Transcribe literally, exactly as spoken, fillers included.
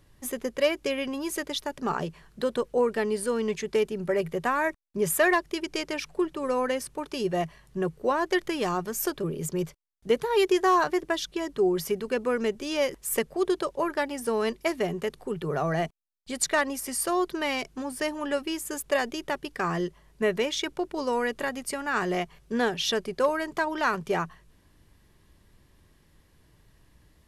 njëzet e tre deri në njëzet e shtatë maj do të organizojë në qytetin bregdetar një sër aktivitetesh kulturore e sportive në kuadër të javës së turizmit. Detajet i dha vetë Bashkia e Durrësit duke bërë me dije se ku do të organizohen eventet kulturore. Gjithçka nisi sot me Muzeun Lëvizjes Tradita Pikal, me veshje popullore tradicionale në shëtitoren Taulantja,